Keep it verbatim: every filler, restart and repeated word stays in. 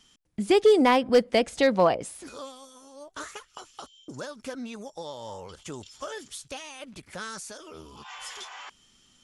Ziggy Knight with Thickster voice. Welcome you all to First Dad Castle.